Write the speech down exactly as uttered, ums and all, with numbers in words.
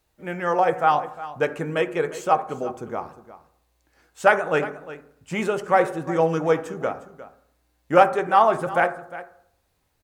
in your life out that can make it acceptable to God. Secondly, Jesus Christ is the only way to God. You have to acknowledge the fact